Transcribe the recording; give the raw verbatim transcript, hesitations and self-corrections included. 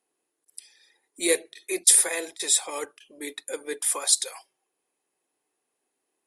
Yet each felt his heart beat a bit faster.